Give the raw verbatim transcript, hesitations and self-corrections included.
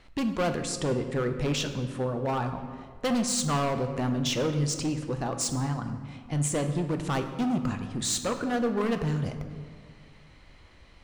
Big Brother stood it very patiently for a while. Then he snarled at them and showed his teeth without smiling, and said he would fight anybody who spoke another word about it.